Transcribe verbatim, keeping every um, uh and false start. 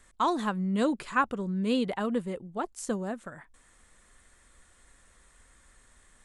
I'll have no capital made out of it whatsoever.